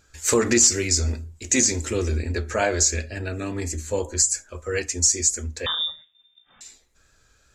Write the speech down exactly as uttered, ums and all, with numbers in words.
For this reason, it is included in the privacy and anonymity-focused operating system.